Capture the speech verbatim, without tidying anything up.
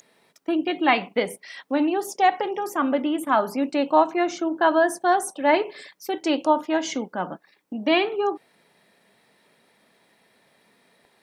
Think it like this. When you step into somebody's house, you take off your shoe covers first, right? So take off your shoe cover. Then you